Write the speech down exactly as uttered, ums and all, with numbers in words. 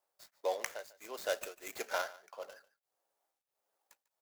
با اون تسبیح و سجاده‌ای که پهن میکنه.